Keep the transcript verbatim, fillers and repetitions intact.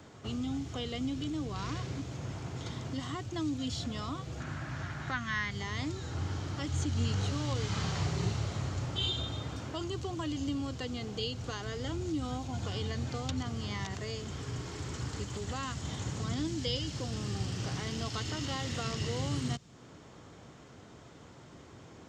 Inyong kailan nyo ginawa? Lahat ng wish nyo, pangalan, at schedule. Huwag nyo pong kalilimutan yung date para alam nyo kung kailan to nangyari. Di po ba? Kung anong date, kung gaano katagal bago na